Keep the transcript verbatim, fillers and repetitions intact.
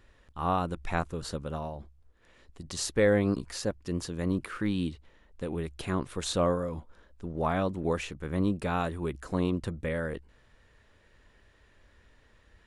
Ah, the pathos of it all. The despairing acceptance of any creed that would account for sorrow, the wild worship of any god who had claimed to bear it.